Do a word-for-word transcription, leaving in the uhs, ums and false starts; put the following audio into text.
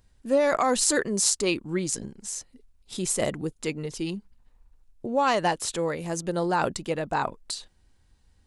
"There are certain state reasons," he said with dignity, "why that story has been allowed to get about."